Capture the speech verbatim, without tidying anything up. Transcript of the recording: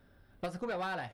เราสักครู่แปลว่าอะไร